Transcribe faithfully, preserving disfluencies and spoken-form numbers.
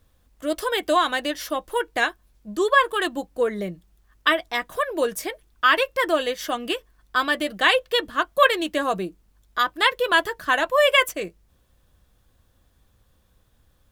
প্রথমে তো আমাদের সফরটা দুবার করে বুক করলেন, আর এখন বলছেন আরেকটা দলের সঙ্গে আমাদের গাইডকে ভাগ করে নিতে হবে। আপনার কি মাথা খারাপ হয়ে গেছে?